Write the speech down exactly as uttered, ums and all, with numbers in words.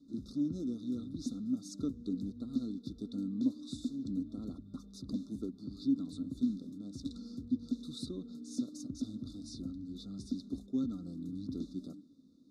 Il traînait derrière lui sa mascotte de métal qui était un morceau de métal à pattes qu'on pouvait bouger dans un film d'animation. Puis tout ça, ça, ça, ça impressionne. Les gens se disent pourquoi dans la nuit t'as été capable.